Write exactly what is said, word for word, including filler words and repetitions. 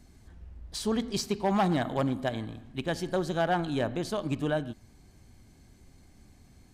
Sulit istiqomahnya wanita ini. Dikasih tahu sekarang iya, besok gitu lagi.